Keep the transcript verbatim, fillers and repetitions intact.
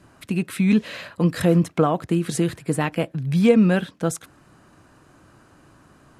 Gefühl und können plagte Eifersüchtige sagen, wie man das